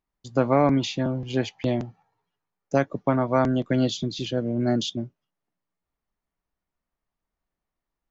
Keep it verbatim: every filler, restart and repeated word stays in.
"Zdawało mi się, że śpię, tak opanowała mnie konieczna cisza wewnętrzna."